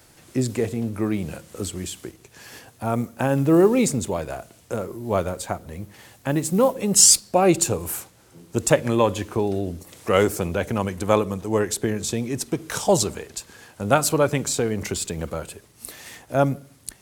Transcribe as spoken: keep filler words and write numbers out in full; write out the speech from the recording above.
is getting greener as we speak. Um, and there are reasons why that uh, why that's happening. And it's not in spite of the technological growth and economic development that we're experiencing, it's because of it. And that's what I think is so interesting about it. Um,